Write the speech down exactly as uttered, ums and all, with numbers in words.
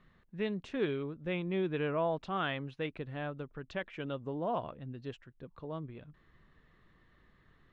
Then, too, they knew that at all times they could have the protection of the law in the District of Columbia.